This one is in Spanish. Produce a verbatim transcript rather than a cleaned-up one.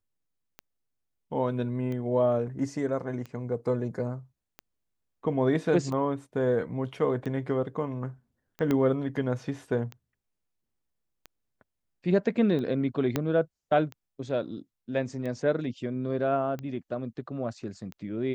O en el mío igual. Y si era religión católica. Como dices, Pues ¿no? Este, mucho que tiene que ver con el lugar en el que naciste. fíjate que en el, en mi colegio no era tal, o sea, l- la enseñanza de religión no era directamente como hacia el sentido